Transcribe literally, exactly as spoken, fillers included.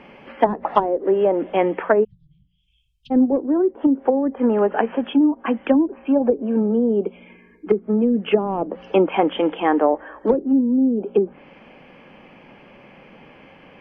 sat quietly and, and prayed. And what really came forward to me was, I said, you know, I don't feel that you need this new job intention candle. What you need is